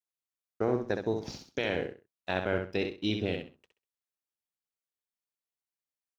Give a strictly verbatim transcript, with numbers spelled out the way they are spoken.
wrote the book Spare about the event.